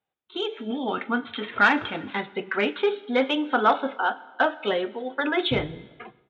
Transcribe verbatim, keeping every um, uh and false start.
Keith Ward once described him as the greatest living philosopher of global religion.